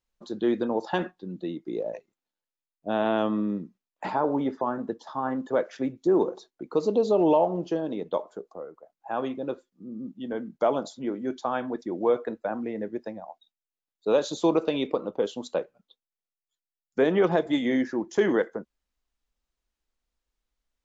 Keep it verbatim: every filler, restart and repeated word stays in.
to do the Northampton D B A, um, how will you find the time to actually do it? Because it is a long journey, a doctorate program. How are you going to, you know, balance your, your time with your work and family and everything else? So that's the sort of thing you put in a personal statement. Then you'll have your usual two references.